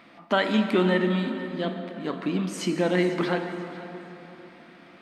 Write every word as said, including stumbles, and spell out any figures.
Hatta ilk önerimi yap, yapayım, sigarayı bırak.